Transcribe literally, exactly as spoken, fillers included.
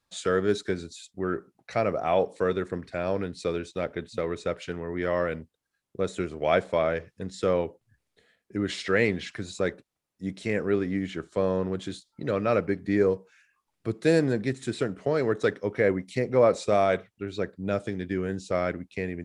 service because it's we're kind of out further from town, and so there's not good cell reception where we are, and unless there's Wi-Fi. And so it was strange because it's like you can't really use your phone, which is, you know, not a big deal. But then it gets to a certain point where it's like, okay, we can't go outside. There's like nothing to do inside. We can't even